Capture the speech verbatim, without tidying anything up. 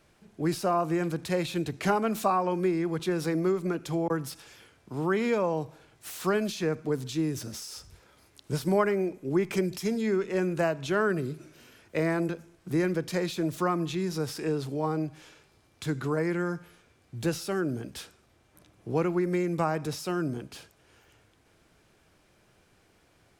We saw the invitation to come and follow me, which is a movement towards real friendship with Jesus. This morning, we continue in that journey, and the invitation from Jesus is one to greater discernment. What do we mean by discernment?